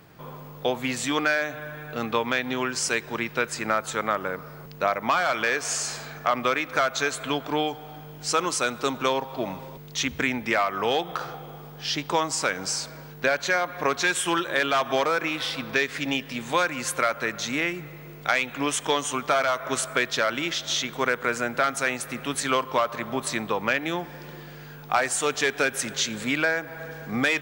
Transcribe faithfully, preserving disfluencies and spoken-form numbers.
o viziune în domeniul securității naționale. Dar mai ales am dorit ca acest lucru să nu se întâmple oricum, ci prin dialog și consens. De aceea, procesul elaborării și definitivării strategiei a inclus consultarea cu specialiști și cu reprezentanța instituțiilor cu atribuții în domeniu, ai societății civile,